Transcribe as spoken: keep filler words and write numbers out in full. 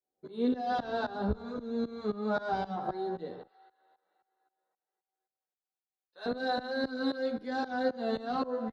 إله واحد فمن كان يرجو